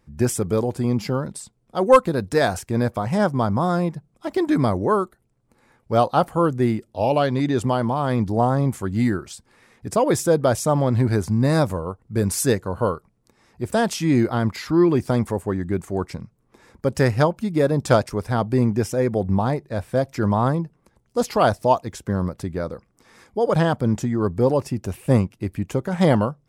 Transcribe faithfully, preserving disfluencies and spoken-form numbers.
Disability insurance? I work at a desk, and if I have my mind, I can do my work. Well, I've heard the "all I need is my mind" line for years. It's always said by someone who has never been sick or hurt. If that's you, I'm truly thankful for your good fortune. But to help you get in touch with how being disabled might affect your mind, let's try a thought experiment together. What would happen to your ability to think if you took a hammer